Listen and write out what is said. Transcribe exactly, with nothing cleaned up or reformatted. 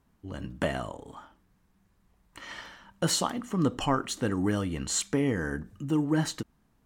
Lynn Bell. Aside from the parts that Aurelian spared, the rest of